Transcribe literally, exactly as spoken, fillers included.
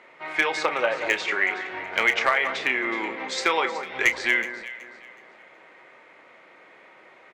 feel some of that history, and we try to still ex- exude